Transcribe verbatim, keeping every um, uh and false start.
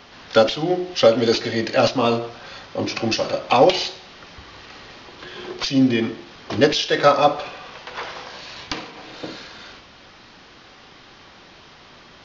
Dazu schalten wir das Gerät erstmal am Stromschalter aus, ziehen den Netzstecker ab,